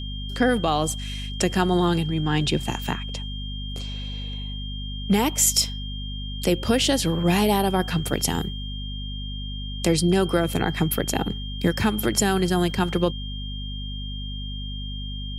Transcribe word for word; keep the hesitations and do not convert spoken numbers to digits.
curveballs to come along and remind you of that fact. Next, they push us right out of our comfort zone. There's no growth in our comfort zone. Your comfort zone is only comfortable